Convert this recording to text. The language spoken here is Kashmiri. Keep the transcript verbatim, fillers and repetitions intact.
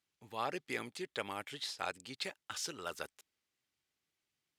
وارٕ پیمتہِ ٹماٹرٕچ سادٕگی چھےٚ اصل لذت ۔